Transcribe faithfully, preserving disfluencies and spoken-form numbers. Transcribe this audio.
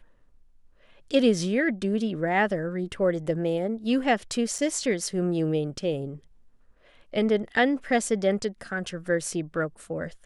"It is your duty, rather," retorted the man. "You have two sisters whom you maintain." And an unprecedented controversy broke forth.